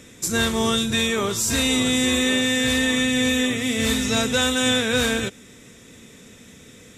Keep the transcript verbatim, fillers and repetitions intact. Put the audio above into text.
نموندی و سیر زدنه